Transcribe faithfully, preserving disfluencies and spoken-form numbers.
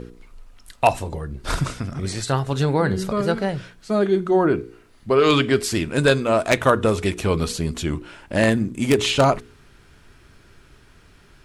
Awful Gordon. He was just an awful Jim Gordon. It's, it's, not, it's okay. It's not a good Gordon. But it was a good scene. And then uh, Eckhart does get killed in this scene, too. And he gets shot